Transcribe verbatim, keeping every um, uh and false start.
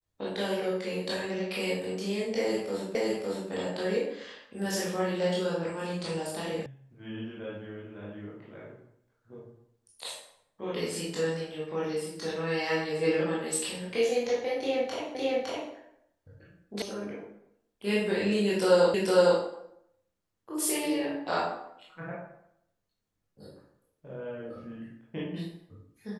con todo lo que tal vez le quede pendiente del poso del posoperatorio, y me hace el favor y le ayuda normalito en las tareas. Sí, yo le ayudo, yo le ayudo, claro. Pobrecito niño, pobrecito, nueve años, y el hermano es que no te siente pendiente, pendiente, solo. Y el, el niño todo, todo, auxilio. Ah. Ay, sí.